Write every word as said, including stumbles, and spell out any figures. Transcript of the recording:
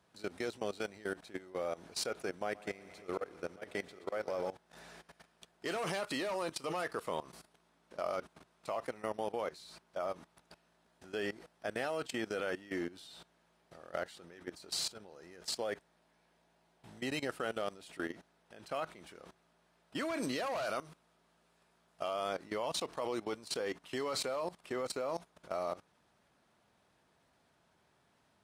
of gizmos in here to um, set the mic gain to the right, the mic gain to the right level. You don't have to yell into the microphone. Uh, talk in a normal voice. Um, the analogy that I use, or actually maybe it's a simile, it's like meeting a friend on the street and talking to him. You wouldn't yell at him. Uh, you also probably wouldn't say Q S L, Q S L. Uh,